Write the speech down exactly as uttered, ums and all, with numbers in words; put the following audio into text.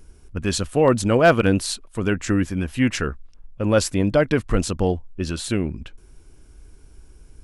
but this affords no evidence for their truth in the future, unless the inductive principle is assumed.